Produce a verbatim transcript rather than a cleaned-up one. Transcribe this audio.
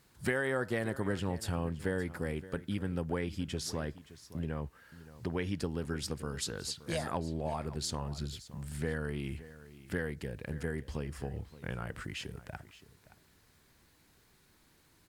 Very organic, original tone, very great, but even the way he just like, you know, the way he delivers the verses yeah. and a lot of the songs is very, very good and very playful, and I appreciate that.